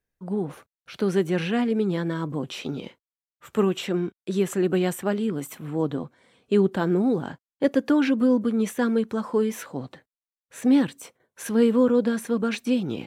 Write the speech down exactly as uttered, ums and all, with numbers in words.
Гуф, что задержали меня на обочине. Впрочем, если бы я свалилась в воду и утонула, это тоже был бы не самый плохой исход. Смерть — своего рода освобождение.